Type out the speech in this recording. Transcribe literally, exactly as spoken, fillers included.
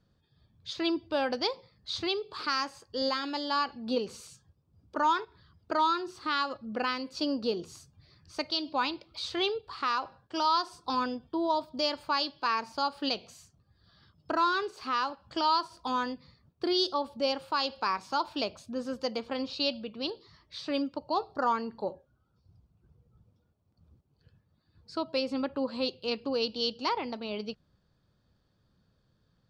ஷ்ரிம்போடது shrimp has லேமெல்லார் kills. PRAN prawns have branching gills. Second point, shrimp have claws on two of their five pairs of legs. Prawns have claws on three of their five pairs of legs. This is the differentiate between shrimp ko prawn ko. So page number two eighty-eight la rendame ezhudi